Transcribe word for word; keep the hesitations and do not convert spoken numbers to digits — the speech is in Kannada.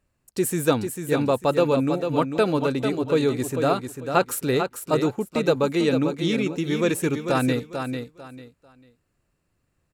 ಮಿಸ್ಟಿಸಿಸಂ ಎಂಬ ಪದವನ್ನು ಮೊಟ್ಟಮೊದಲಿಗೆ ಉಪಯೋಗಿಸಿದ ಹಕ್ಸ್ಲೆ ಅದು ಹುಟ್ಟಿದ ಬಗೆಯನ್ನು ಈ ರೀತಿ ವಿವರಿಸಿರುತ್ತಾನೆ.